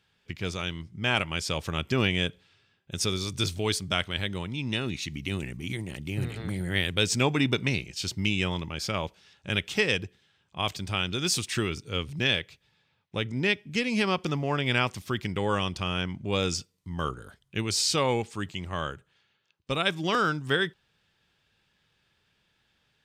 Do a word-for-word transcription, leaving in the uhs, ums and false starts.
because I'm mad at myself for not doing it. And so there's this voice in the back of my head going, you know you should be doing it, but you're not doing mm-hmm. it. But it's nobody but me. It's just me yelling at myself. And a kid, oftentimes, and this was true of Nick, like Nick, getting him up in the morning and out the freaking door on time was murder. It was so freaking hard. But I've learned very